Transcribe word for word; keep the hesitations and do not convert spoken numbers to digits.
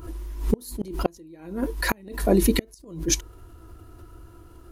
mussten die Brasilianer keine Qualifikation bestreiten.